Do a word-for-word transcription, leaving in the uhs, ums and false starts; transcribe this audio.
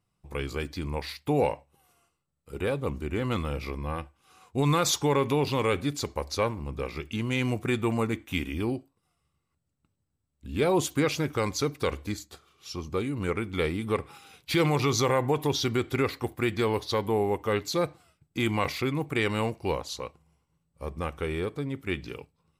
произойти. Но что? Рядом беременная жена. У нас скоро должен родиться пацан. Мы даже имя ему придумали — Кирилл. Я успешный концепт-артист. Создаю миры для игр, чем уже заработал себе трешку в пределах Садового кольца и машину премиум-класса. Однако и это не предел.